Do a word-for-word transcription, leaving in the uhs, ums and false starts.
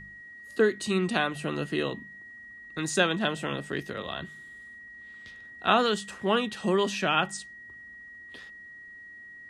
thirteen times from the field and seven times from the free throw line. Out of those twenty total shots,